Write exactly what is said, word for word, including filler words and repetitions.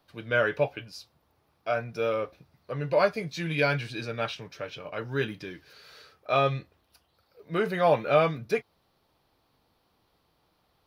with Mary Poppins. And, uh, I mean, but I think Julie Andrews is a national treasure. I really do. Um, moving on. Um, Dick